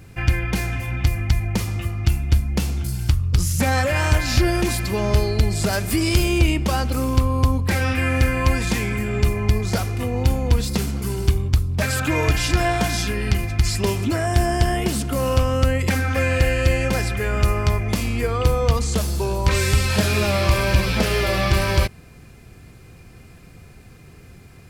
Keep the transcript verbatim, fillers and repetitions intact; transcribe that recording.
Заряжен ствол, зови подруг, иллюзию запусти в круг. Так скучно жить, словно изгой, и мы возьмем ее с собой. Hello, hello.